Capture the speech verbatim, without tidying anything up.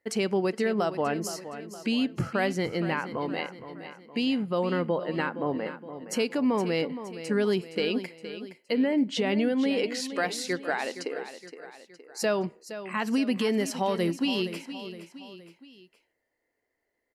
the table with your loved ones. Be present in that moment. Be vulnerable in that moment. Take a moment to really think and then genuinely express your gratitude. So, as we begin this holiday week,